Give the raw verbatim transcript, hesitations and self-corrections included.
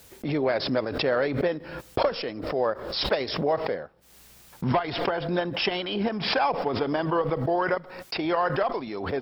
U S military been pushing for space warfare. Vice President Cheney himself was a member of the board of T R W, his